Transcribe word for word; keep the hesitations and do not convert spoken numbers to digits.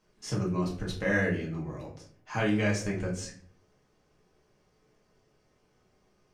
some of the most prosperity in the world. How do you guys think that's